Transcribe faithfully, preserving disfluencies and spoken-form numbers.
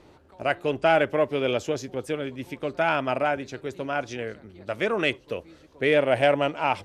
raccontare proprio della sua situazione di difficoltà. A Marradi c'è questo margine davvero netto per Herman Achmad.